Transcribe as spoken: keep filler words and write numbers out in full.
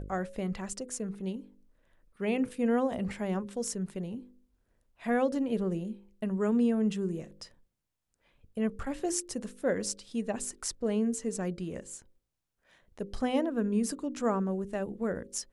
are Fantastic Symphony, Grand Funeral and Triumphal Symphony, Harold in Italy, and Romeo and Juliet. In a preface to the first, he thus explains his ideas. The plan of a musical drama without words